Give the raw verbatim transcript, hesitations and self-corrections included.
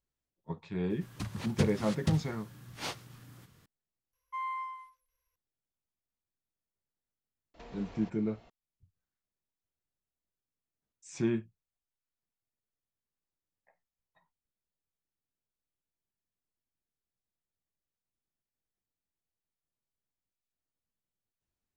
Ok, interesante consejo. El título. Sí,